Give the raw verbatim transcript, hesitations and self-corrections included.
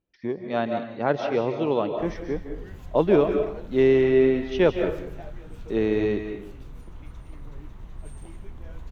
Köşkü, yani her şeye hazır olan köşkü alıyor, ee, şey yapıyor. Ee,